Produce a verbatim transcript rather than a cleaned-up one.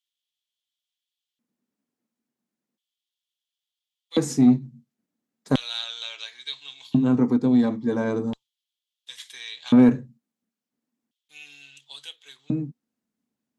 Pues sí, o sea, la, la verdad que tengo una, una respuesta muy amplia, la verdad. Este, a ver, mm, otra pregunta.